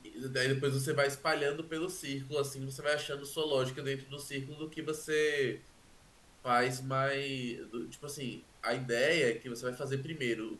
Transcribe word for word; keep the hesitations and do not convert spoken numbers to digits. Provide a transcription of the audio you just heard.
E daí depois você vai espalhando pelo círculo, assim, você vai achando sua lógica dentro do círculo do que você faz mais. do- Tipo assim, a ideia é que você vai fazer primeiro